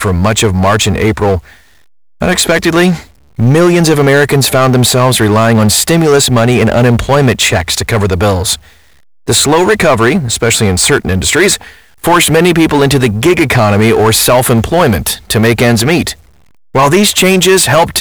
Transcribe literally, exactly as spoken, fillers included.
For much of March and April, unexpectedly, millions of Americans found themselves relying on stimulus money and unemployment checks to cover the bills. The slow recovery, especially in certain industries, forced many people into the gig economy or self-employment to make ends meet. While these changes helped